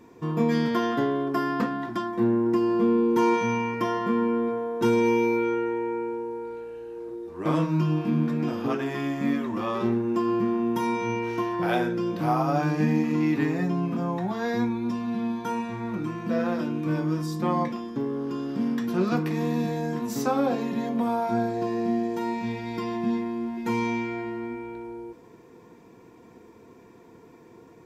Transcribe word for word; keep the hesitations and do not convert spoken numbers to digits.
Run, honey, run, and hide in the wind, and never stop to look inside your mind.